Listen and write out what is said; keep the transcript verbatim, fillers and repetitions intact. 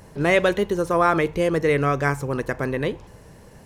nayeɓal tetti so sowama e temedere nogas wona capanɗe nayyi